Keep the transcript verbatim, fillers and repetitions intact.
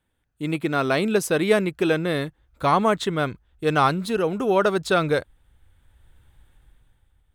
இன்னிக்கு நான் லைன்ல சரியா நிக்கலனு காமாட்சி மேம் என்ன அஞ்சு ரவுண்டு ஓட வச்சாங்க.